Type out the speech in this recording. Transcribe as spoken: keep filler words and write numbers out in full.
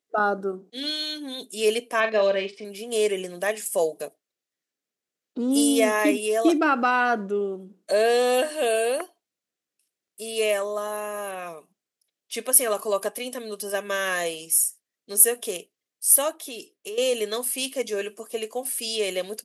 Uhum. E ele paga a hora extra em dinheiro, ele não dá de folga. Hum, e aí que, ela... que babado. Aham. Uhum. E ela... Tipo assim, ela coloca trinta minutos a mais, não sei o quê. Só que ele não fica de olho porque ele confia, ele é muito